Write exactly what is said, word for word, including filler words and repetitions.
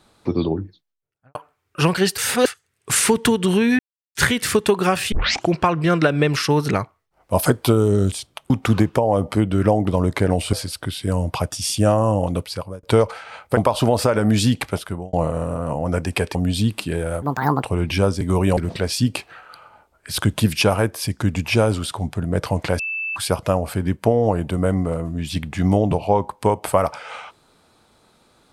photo de rue. Alors, Jean-Christophe, photo de rue, street photographie, est-ce qu'on parle bien de la même chose là? En fait, euh, tout, tout dépend un peu de l'angle dans lequel on se... C'est ce que c'est en praticien, en observateur. Enfin, on parle souvent ça à la musique, parce que bon, euh, on a des catégories en musique. Il y a, bon, par exemple, entre le jazz égorient et le classique. Est-ce que Keith Jarrett, c'est que du jazz, ou est-ce qu'on peut le mettre en classique? Certains ont fait des ponts, et de même, euh, musique du monde, rock, pop, enfin là.